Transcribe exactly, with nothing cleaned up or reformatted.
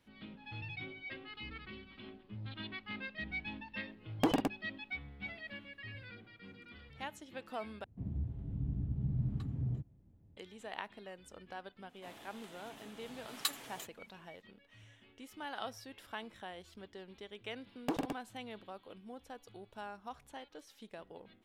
Herzlich willkommen bei Elisa Erkelenz und David Maria Gramse, in dem wir uns mit Klassik unterhalten. Diesmal aus Südfrankreich mit dem Dirigenten Thomas Hengelbrock und Mozarts Oper Hochzeit des Figaro.